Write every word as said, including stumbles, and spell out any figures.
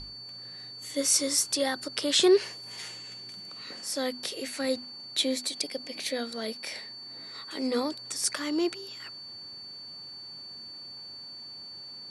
This is the application. So like if I choose to take a picture of like, I don't know, the sky maybe,